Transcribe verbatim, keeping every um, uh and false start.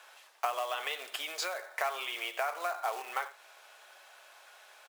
A l'element quinze cal limitar-la a un màxim